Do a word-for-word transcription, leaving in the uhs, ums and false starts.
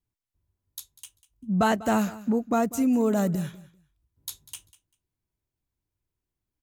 Bàtà pupa tí mo rà dà?